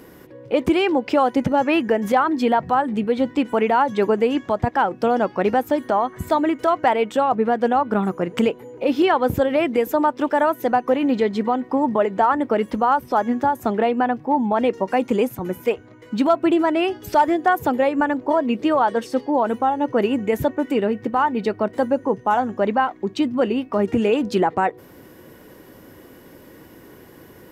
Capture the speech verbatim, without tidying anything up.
एथिरे मुख्य अतिथि भाव गंजाम जिलापाल दिव्यज्योति परिड़ा जोगदे पताका उत्तोलन करने सहित सम्मिलित प्यारेड्र अभिवादन ग्रहण करथिले। एही अवसर में देशमातृकार सेवा करी निज जीवन को बलिदान करिथिबा स्वाधीनता संग्रामी मानकु मने पकाइथिले समस्ते। युवपीढ़ी माने स्वाधीनता संग्रामी मानक नीति और आदर्श को अनुपालन करी देश प्रति रहिथिबा निज कर्तव्य को पालन करने उचित बोली कहिथिले जिलापाल।